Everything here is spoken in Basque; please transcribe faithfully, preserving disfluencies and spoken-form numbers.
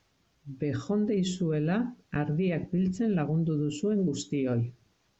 Bejondeizuela ardiak biltzen lagundu duzuen guztioi.